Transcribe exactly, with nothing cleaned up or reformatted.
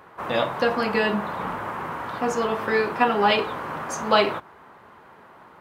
Yeah. Definitely good. Has a little fruit, kind of light. It's light.